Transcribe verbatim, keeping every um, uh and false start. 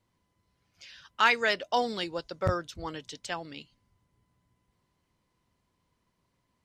I read only what the birds wanted to tell me.